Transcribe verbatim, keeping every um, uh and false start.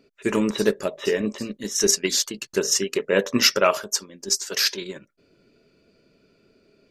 Für unsere Patienten ist es wichtig, dass sie Gebärdensprache zumindest verstehen.